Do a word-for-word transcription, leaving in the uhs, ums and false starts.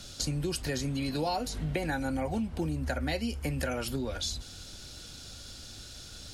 Les indústries individuals venen en algun punt intermedi entre les dues.